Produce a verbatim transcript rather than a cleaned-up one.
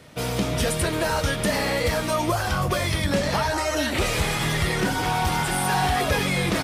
Just another day in the world we live. I need a hero.